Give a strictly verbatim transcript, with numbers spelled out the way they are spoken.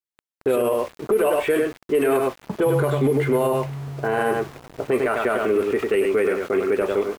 So, good option, you know, don't cost much more. Um, I think I charge another fifteen quid or twenty quid or something.